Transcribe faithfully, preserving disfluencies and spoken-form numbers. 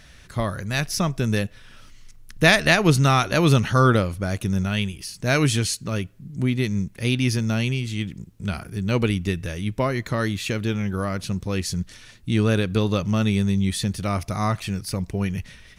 car. And that's something that that that was not that was unheard of back in the nineties. That was just like we didn't eighties and nineties. You no, nobody did that. You bought your car, you shoved it in a garage someplace, and you let it build up money, and then you sent it off to auction at some point.